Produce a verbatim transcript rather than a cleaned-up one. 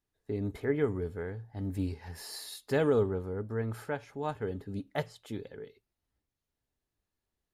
The Imperial River and the Estero River bring fresh water into the estuary.